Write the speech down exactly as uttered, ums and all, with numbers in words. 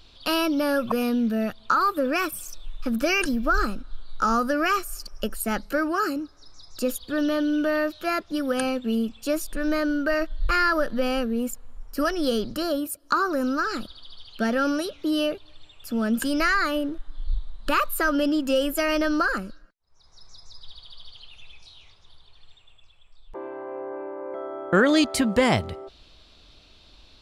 And November, all the rest have thirty-one. All the rest, except for one. Just remember February, just remember how it varies. twenty-eight days all in line, but on leap year, twenty-nine. That's how many days are in a month. Early to bed.